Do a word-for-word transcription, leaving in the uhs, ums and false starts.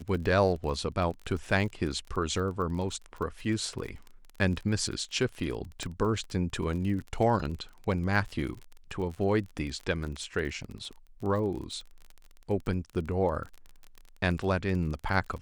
Waddell was about to thank his preserver most profusely, and Missus Chiffield to burst into a new torrent, when Matthew, to avoid these demonstrations, rose, opened the door, and let in the pack of